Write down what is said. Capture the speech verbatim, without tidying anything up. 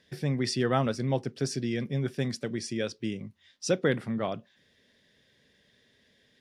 everything we see around us, in multiplicity, and in the things that we see as being separated from God.